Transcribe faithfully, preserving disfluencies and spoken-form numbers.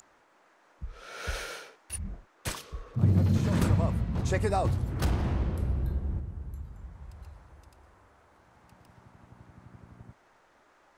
I got shots above. Check it out.